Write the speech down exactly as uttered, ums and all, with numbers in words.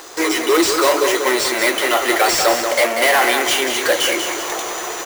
de dois campos de conhecimento na aplicação é meramente indicativo.